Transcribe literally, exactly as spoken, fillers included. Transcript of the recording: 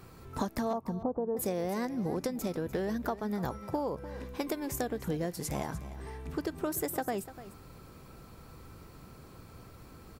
버터와 건포도를 제외한 모든 재료를 한꺼번에 넣고 핸드믹서로 돌려주세요. 푸드 프로세서가 있...